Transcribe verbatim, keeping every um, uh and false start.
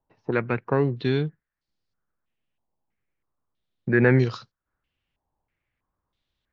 C'est la bataille de, de Namur.